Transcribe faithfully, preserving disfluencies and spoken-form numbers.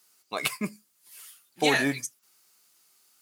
Like, poor yeah, dude. Ex-